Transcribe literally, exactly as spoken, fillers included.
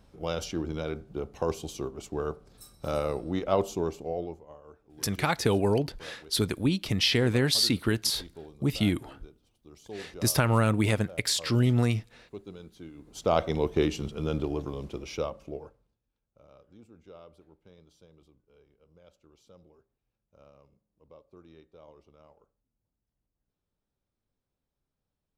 last year with United uh, Parcel Service, where uh, we outsourced all of our... It's in Cocktail World so that we can share their secrets with you. This time around, we have an extremely... Put them into stocking locations and then deliver them to the shop floor. Uh, these are jobs that we're paying the same as a, a, a master assembler, um, about thirty-eight dollars an hour.